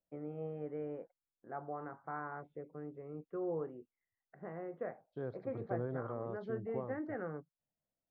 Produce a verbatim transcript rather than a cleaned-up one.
tenere la buona pace con i genitori, eh, cioè, e Certo, che gli perché lei ne facciamo? Il avrà nostro dirigente cinquanta. non...